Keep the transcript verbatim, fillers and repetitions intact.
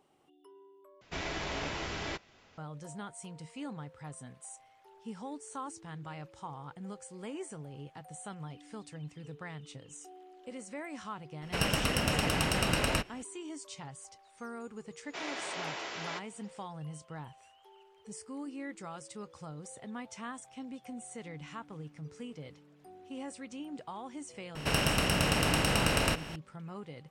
Well, does not seem to feel my presence. He holds Saucepan by a paw and looks lazily at the sunlight filtering through the branches. It is very hot again, and I see his chest, furrowed with a trickle of sweat, rise and fall in his breath. The school year draws to a close, and my task can be considered happily completed. He has redeemed all his failures and be promoted,